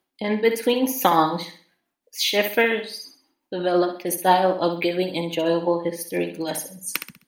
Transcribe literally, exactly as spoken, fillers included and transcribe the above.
In between songs, Schiffers developed his style of giving enjoyable history lessons.